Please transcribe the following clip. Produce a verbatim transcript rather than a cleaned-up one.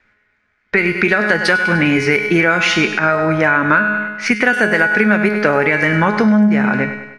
Per il pilota giapponese Hiroshi Aoyama si tratta della prima vittoria del motomondiale.